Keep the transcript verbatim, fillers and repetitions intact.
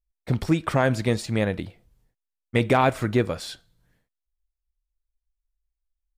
complete crimes against humanity. May God forgive us.